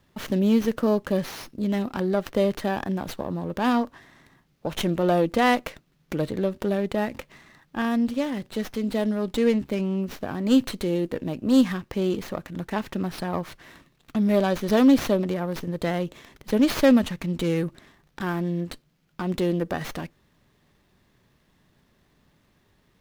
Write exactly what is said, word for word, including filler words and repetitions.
off the musical because, you know, I love theatre and that's what I'm all about. Watching Below Deck, bloody love Below Deck. And yeah, just in general doing things that I need to do that make me happy so I can look after myself and realise there's only so many hours in the day, there's only so much I can do, and I'm doing the best I can.